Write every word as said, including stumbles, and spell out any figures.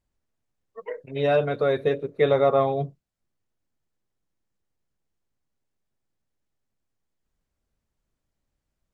नहीं यार, मैं तो ऐसे तुक्के लगा रहा हूँ।